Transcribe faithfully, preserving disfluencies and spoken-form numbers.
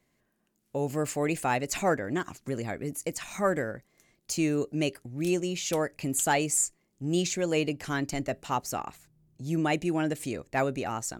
Over forty-five, it's harder, not really hard, it's, it's harder to make really short, concise, niche-related content that pops off. You might be one of the few. That would be awesome.